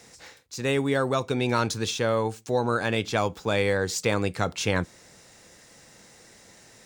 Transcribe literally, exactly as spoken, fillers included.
Today we are welcoming onto the show former N H L player, Stanley Cup champ.